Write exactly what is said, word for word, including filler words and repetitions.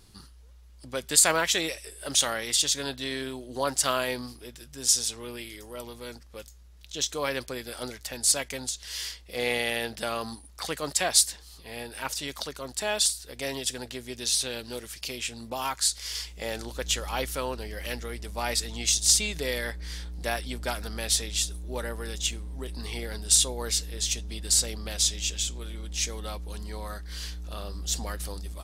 But this time, actually, I'm sorry. It's just gonna do one time. It, this is really irrelevant, but just go ahead and put it in under ten seconds, and um, click on test. And after you click on test, again, it's going to give you this uh, notification box, and look at your iPhone or your Android device, and you should see there that you've gotten a message. Whatever that you've written here in the source, it should be the same message as what it would showed up on your um, smartphone device.